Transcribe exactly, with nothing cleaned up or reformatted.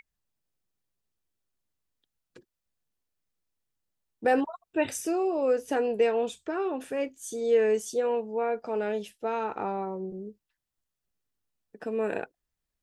Bah moi, perso, ça me dérange pas en fait si, euh, si on voit qu'on n'arrive pas à, comment,